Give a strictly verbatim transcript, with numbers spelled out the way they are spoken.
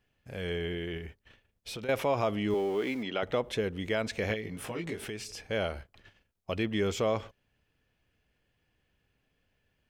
Øh, så derfor har vi jo egentlig lagt op til, at vi gerne skal have en folkefest her. Og det bliver så